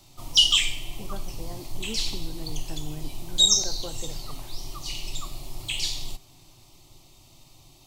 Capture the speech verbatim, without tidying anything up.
Udabatean iruzkindu nahi izan nuen Durangorako ateratzea.